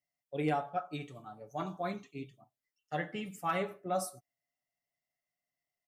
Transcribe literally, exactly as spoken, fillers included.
और ये आपका एट वन आ गया, one point eight one. Thirty five plus